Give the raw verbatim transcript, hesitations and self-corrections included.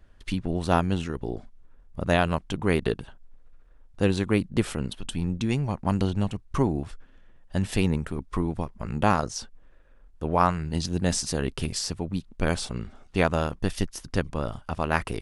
Peoples are miserable, but they are not degraded. There is a great difference between doing what one does not approve and feigning to approve what one does. The one is the necessary case of a weak person, the other befits the temper of a lackey.